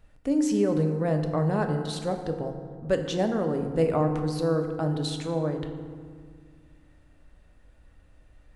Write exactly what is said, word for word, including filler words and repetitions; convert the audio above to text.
Things yielding rent are not indestructible, but generally they are preserved undestroyed.